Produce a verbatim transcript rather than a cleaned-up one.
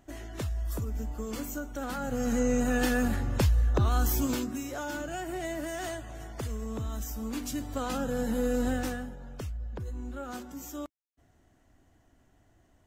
खुद को सता रहे हैं, आंसू भी आ रहे हैं तो आंसू छिपा रहे हैं दिन रात सो